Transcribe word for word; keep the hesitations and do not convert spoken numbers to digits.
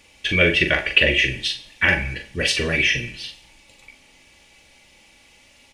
automotive applications, and restorations.